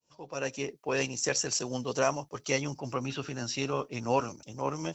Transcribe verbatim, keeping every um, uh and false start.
para que pueda iniciarse el segundo tramo, porque hay un compromiso financiero enorme, enorme